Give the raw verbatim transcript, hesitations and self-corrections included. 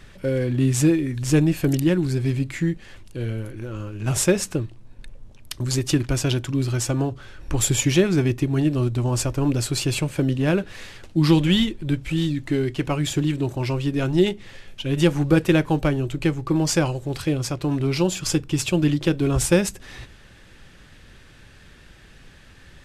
euh, les, les années familiales où vous avez vécu euh, l'inceste. Vous étiez de passage à Toulouse récemment pour ce sujet, vous avez témoigné dans, devant un certain nombre d'associations familiales. Aujourd'hui, depuis que, qu'est paru ce livre, donc en janvier dernier, j'allais dire vous battez la campagne, en tout cas vous commencez à rencontrer un certain nombre de gens sur cette question délicate de l'inceste.